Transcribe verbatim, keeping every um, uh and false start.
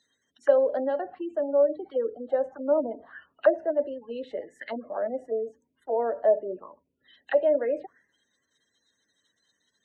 So another piece I'm going to do in just a moment is going to be leashes and harnesses for a beagle. Again, raise your